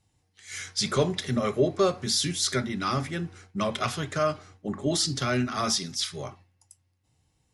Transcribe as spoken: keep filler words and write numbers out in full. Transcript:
Sie kommt in Europa bis Südskandinavien, Nordafrika und großen Teilen Asiens vor.